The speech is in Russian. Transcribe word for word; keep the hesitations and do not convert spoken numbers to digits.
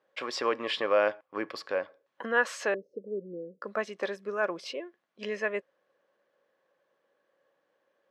сегодняшнего выпуска? У нас сегодня композитор из Беларуси Елизавета